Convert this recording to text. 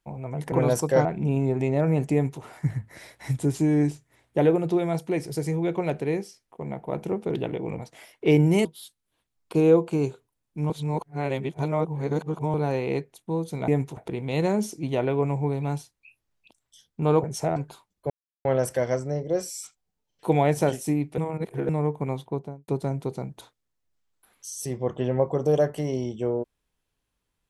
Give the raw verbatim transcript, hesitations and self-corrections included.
o no me con las alcanzó ca- ta- ni el dinero ni el tiempo. Entonces, ya luego no tuve más plays. O sea, sí jugué con la tres con la cuatro pero ya luego no más. En Xbox, creo que no, no, nada, en virtual no jugué como la de Xbox en la tiempo, primeras, y ya luego no jugué más. No lo pensaba tanto. como las cajas negras, Como esas, que sí, pero no, no lo conozco tanto, tanto, tanto. sí, porque yo me acuerdo era que yo